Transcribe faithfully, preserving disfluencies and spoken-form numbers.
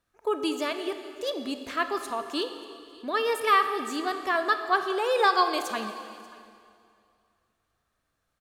को डिजाइन यति बित्थाको छ कि म यसलाई आफ्नो जीवनकालमा कहिल्यै लगाउने छैन।